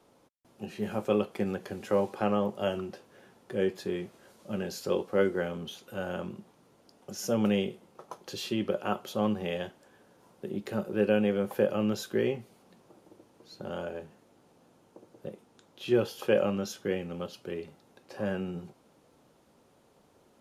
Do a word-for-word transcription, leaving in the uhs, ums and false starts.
if you have a look in the control panel and go to uninstall programs, um, there's so many Toshiba apps on here that you can't, they don't even fit on the screen. So they just fit on the screen. There must be ten,